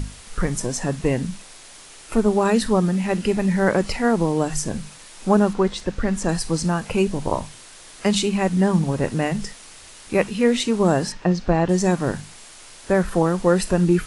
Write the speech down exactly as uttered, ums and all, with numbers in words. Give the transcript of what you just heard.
Princess had been, for the wise woman had given her a terrible lesson, one of which the princess was not capable, and she had known what it meant. Yet here she was, as bad as ever, therefore worse than before.